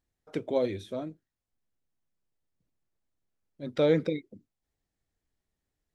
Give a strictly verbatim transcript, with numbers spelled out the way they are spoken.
اكتب كويس، فاهم؟ انت انت